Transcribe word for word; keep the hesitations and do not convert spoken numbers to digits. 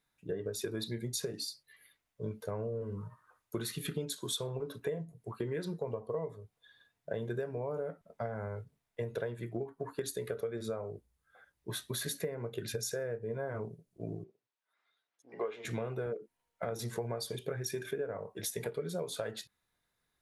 E aí vai ser dois mil e vinte e seis. Então, por isso que fica em discussão muito tempo, porque mesmo quando aprova, ainda demora a entrar em vigor, porque eles têm que atualizar o, o, o sistema que eles recebem, né? O, o, igual a gente manda as informações para a Receita Federal. Eles têm que atualizar o site